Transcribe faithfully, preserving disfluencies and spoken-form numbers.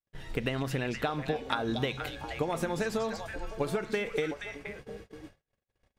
que tenemos en el campo al deck. ¿Cómo hacemos eso? Por suerte el